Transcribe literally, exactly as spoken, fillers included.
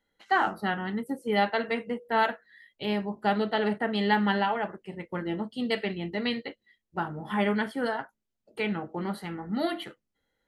está, o sea, no hay necesidad tal vez de estar eh, buscando tal vez también la mala hora, porque recordemos que independientemente vamos a ir a una ciudad que no conocemos mucho.